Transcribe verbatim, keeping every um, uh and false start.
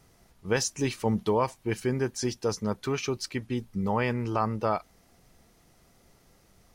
Westlich vom Dorf befindet sich das Naturschutzgebiet Neuenlander